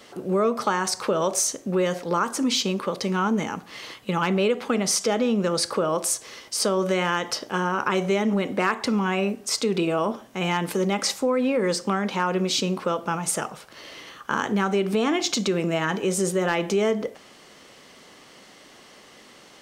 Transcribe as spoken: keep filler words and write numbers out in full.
World-class quilts with lots of machine quilting on them. You know, I made a point of studying those quilts so that uh, I then went back to my studio and for the next four years learned how to machine quilt by myself. Uh, now the advantage to doing that is, is that I did